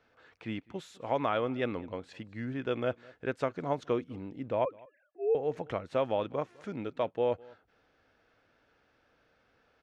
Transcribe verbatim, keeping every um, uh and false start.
Kripos, han er jo en gjennomgangsfigur i denne rettssaken. Han skal jo inn i dag og forklare seg hva de har funnet da på